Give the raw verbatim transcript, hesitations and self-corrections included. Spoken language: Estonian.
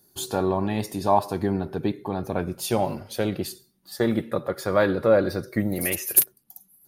on Eestis aastakümnete pikkune traditsioon, selgist, selgitatakse välja tõelised künnimeistrid.